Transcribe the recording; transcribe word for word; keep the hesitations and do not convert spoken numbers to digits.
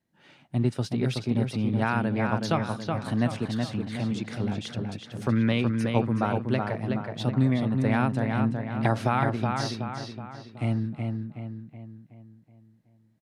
En dit was de eerste keer dat hij in jaren weer wat zag. Had geen Netflix gezien, geen muziek geluisterd. Vermeed openbare plekken. En zat nu weer in het theater en ervaarde iets. En...